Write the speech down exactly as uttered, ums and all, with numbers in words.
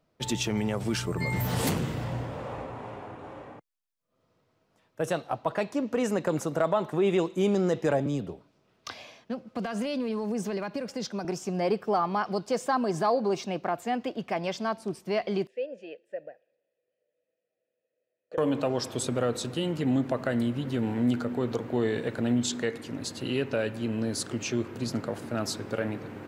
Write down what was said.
прежде чем меня вышвырнули. Татьяна, а по каким признакам Центробанк выявил именно пирамиду? Ну, подозрения у него вызвали, во-первых, слишком агрессивная реклама, вот те самые заоблачные проценты и, конечно, отсутствие лицензии ЦБ. Кроме того, что собираются деньги, мы пока не видим никакой другой экономической активности. И это один из ключевых признаков финансовой пирамиды.